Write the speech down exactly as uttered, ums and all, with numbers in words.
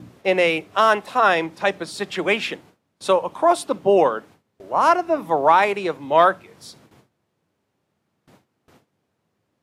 in a on-time type of situation. So across the board, a lot of the variety of markets